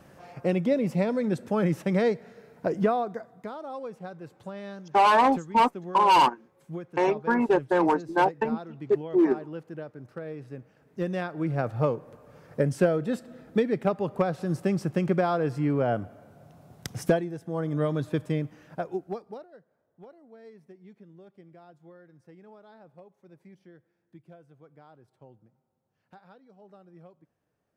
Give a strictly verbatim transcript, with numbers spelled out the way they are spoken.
And again, he's hammering this point. He's saying, hey, uh, y'all, God always had this plan Charles to reach the world on, with the angry salvation that there of Jesus, was nothing so that God would be glorified, do. lifted up, and praised. And in that, we have hope. And so just maybe a couple of questions, things to think about as you um, study this morning in Romans fifteen. Uh, what, what are what are ways that you can look in God's Word and say, you know what, I have hope for the future because of what God has told me? How, how do you hold on to the hope?